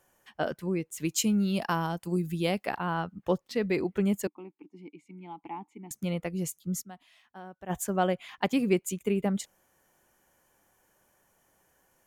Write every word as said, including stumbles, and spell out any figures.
tvoje cvičení a tvůj věk a potřeby, úplně cokoliv, protože i jsi měla práci na směny, takže s tím jsme uh, pracovali a těch věcí, které tam